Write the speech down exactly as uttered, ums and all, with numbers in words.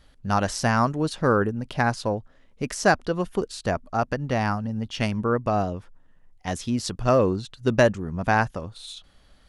Not a sound was heard in the castle, except of a footstep up and down in the chamber above, as he supposed the bedroom of Athos.